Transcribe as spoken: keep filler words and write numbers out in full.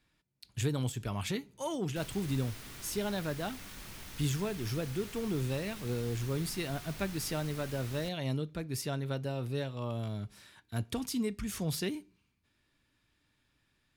Je vais dans mon supermarché. Oh, je la trouve, dis donc. Sierra Nevada. Puis je vois, je vois deux tons de vert. Euh, je vois une, un, un pack de Sierra Nevada vert et un autre pack de Sierra Nevada vert, euh, un tantinet plus foncé.